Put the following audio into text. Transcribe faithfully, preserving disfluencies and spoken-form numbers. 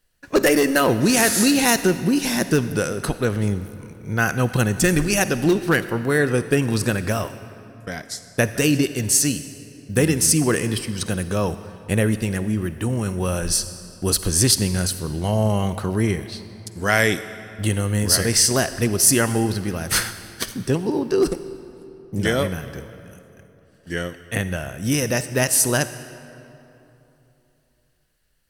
But they didn't know. We had we had the we had the, the I mean, not no pun intended. We had the blueprint for where the thing was gonna go. Facts. That they didn't see. They didn't see where the industry was gonna go, and everything that we were doing was was positioning us for long careers. Right. You know what I mean? Right. So they slept. They would see our moves and be like, "Them little dude." No, yep. They're not doing that. Yeah. And uh, yeah, that that slept.